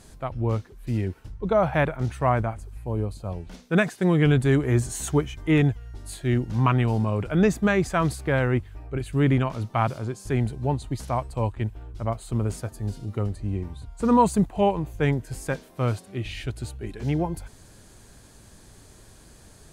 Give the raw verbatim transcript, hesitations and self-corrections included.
that work for you. But go ahead and try that for yourselves. The next thing we're going to do is switch in to manual mode. And this may sound scary, but it's really not as bad as it seems once we start talking about some of the settings we're going to use. So the most important thing to set first is shutter speed, and you want to